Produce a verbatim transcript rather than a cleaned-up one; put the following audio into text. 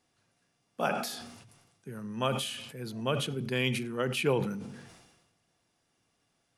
But they are much, as much of a danger to our children